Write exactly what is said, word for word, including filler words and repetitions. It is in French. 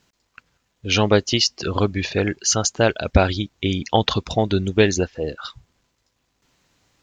Jean-Baptiste Rebuffel s'installe à Paris et y entreprend de nouvelles affaires.